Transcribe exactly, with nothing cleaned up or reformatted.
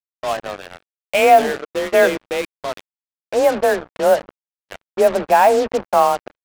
Oh, I know they are. And they're, they're, they're, they make money. And they're good. You have a guy who can talk,